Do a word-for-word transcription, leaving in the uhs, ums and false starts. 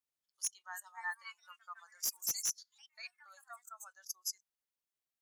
उसके बाद हमारा आता है income from other sources, right. तो इनकम फ्रॉम अदर सोर्सेज